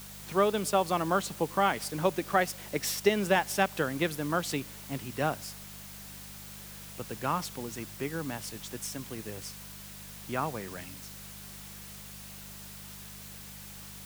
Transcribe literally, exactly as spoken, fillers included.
throw themselves on a merciful Christ and hope that Christ extends that scepter and gives them mercy, and he does. But the gospel is a bigger message that's simply this: Yahweh reigns.